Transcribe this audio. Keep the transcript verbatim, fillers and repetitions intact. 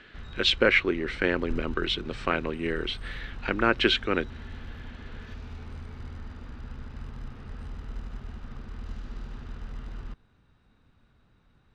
especially your family members in the final years. I'm not just going to